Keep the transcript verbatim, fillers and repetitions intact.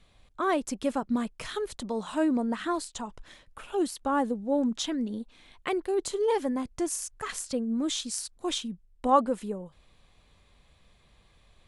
I to give up my comfortable home on the housetop, close by the warm chimney, and go to live in that disgusting, mushy, squishy bog of yours.